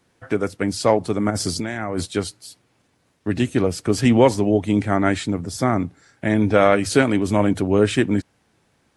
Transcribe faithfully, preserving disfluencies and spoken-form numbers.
that's being sold to the masses now is just ridiculous, because he was the walking incarnation of the Son, and uh, he certainly was not into worship, and